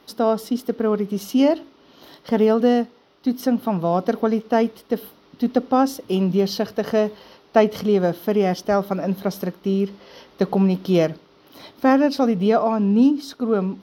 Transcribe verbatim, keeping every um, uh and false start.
stasies te prioritiseer, gereelde toetsing van waterkwaliteit te, toe te pas en deursigtige tydgelewe vir die herstel van infrastruktuur te kommunikeer. Verder sal die D A nie skroom